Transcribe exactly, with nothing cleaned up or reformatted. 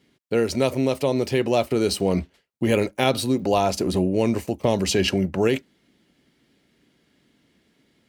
There is nothing left on the table after this one. We had an absolute blast. It was a wonderful conversation. We break